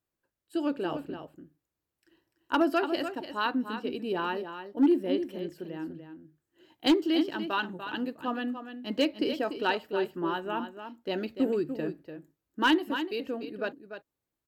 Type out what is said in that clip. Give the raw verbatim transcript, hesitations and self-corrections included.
Zurücklaufen. Zurücklaufen. Aber solche, Aber solche Eskapaden, Eskapaden sind ja ideal, ideal um die Welt, um die Welt kennenzulernen. kennenzulernen. Endlich, Endlich am Bahnhof, Bahnhof angekommen, angekommen entdeckte, entdeckte ich auch gleich Wolf Maser, der mich der beruhigte. Mich beruhigte. Meine Verspätung, Meine Verspätung über... über